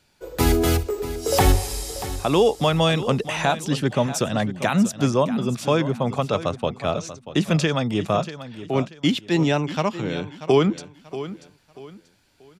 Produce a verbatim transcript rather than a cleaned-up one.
Hallo, moin moin und herzlich willkommen zu einer ganz besonderen Folge vom Konterfei-Podcast. Ich bin Tilman Gebhardt. Und ich bin Jan Karochel. Und?